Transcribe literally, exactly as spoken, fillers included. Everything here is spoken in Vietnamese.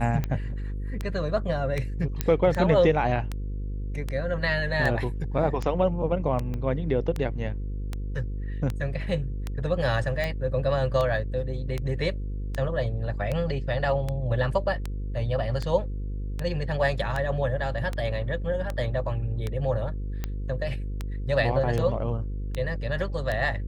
À, Cái tôi bị bất ngờ về quên quên quên sống niềm luôn. tin lại à? Kiểu kiểu năm na năm na Ờ, vậy. cuộc, quá là cuộc sống vẫn vẫn còn có những điều tốt đẹp nhỉ. Xong cái cái tôi bất ngờ, xong cái tôi cũng cảm ơn cô rồi tôi đi đi đi tiếp. Xong lúc này là khoảng đi khoảng đâu mười lăm phút á thì nhỏ bạn tôi xuống, nói chung đi tham quan chợ thôi, đâu mua nữa đâu, tại hết tiền rồi, rất rất hết tiền đâu còn gì để mua nữa. Xong cái nhỏ bạn Bó tôi nó tay ông xuống nội ơi. kiểu nó kiểu nó rước tôi về á.